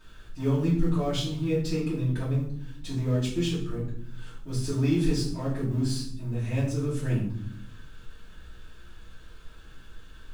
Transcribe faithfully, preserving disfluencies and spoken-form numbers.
The only precaution he had taken in coming to the archbishopric was to leave his arquebus in the hands of a friend,